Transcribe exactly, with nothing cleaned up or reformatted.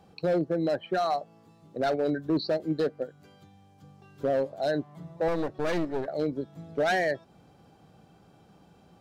closing my shop, and I wanted to do something different. So I informed this lady that owns this grass